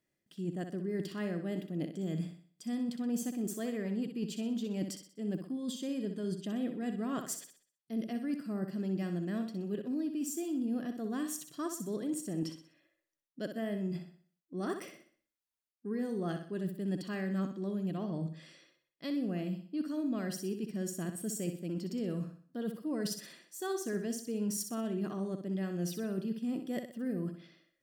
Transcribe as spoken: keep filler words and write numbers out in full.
Key that the rear tire went when it did. Ten, twenty seconds later, and he'd be changing it in the cool shade of those giant red rocks, and every car coming down the mountain would only be seeing you at the last possible instant. But then, luck? Real luck would have been the tire not blowing at all. Anyway, you call Marcy because that's the safe thing to do. But of course, cell service being spotty all up and down this road, you can't get through.